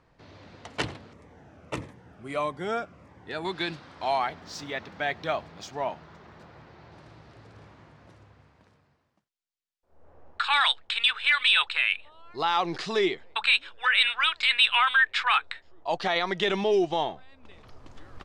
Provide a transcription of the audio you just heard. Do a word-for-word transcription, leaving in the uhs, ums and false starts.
We all good? Yeah, we're good. All right, see you at the back door. Let's roll. Carl, can you hear me okay? Loud and clear. Okay, we're en route in the armored truck. Okay, I'm gonna get a move on.